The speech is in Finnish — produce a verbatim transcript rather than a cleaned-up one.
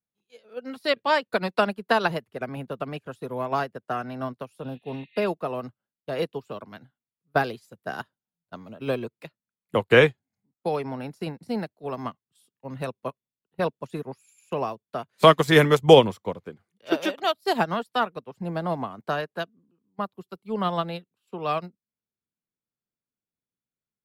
no se paikka nyt ainakin tällä hetkellä, mihin tuota mikrosirua laitetaan, niin on tuossa niin kuin peukalon ja etusormen välissä tämä tämmöinen lölykkä. Okei. Okay. Poimu, niin sinne, sinne kuulemma on helppo, helppo siru solauttaa. Saanko siihen myös bonuskortin? No sehän olisi tarkoitus nimenomaan. Tai että matkustat junalla, niin sulla on